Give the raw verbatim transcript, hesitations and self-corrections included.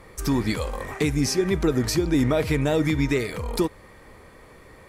Estudio, edición y producción de imagen, audio y video.